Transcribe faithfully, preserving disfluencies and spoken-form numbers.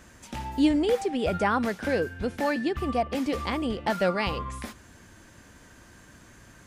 You need to be a Dom recruit before you can get into any of the ranks.